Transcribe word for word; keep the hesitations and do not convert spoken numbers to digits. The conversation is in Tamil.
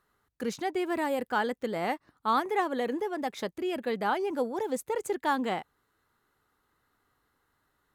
கிருஷ்ணதேவராயர் காலத்துல ஆந்திராவுல இருந்து வந்த க்ஷத்திரியர்கள் தான் எங்க ஊரை விஸ்தரிச்சிருக்காங்க.